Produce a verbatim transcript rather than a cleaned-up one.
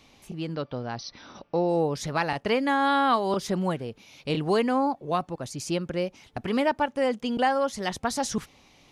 recibiendo todas. O se va la trena o se muere. El bueno, guapo casi siempre, la primera parte del tinglado se las pasa sufriendo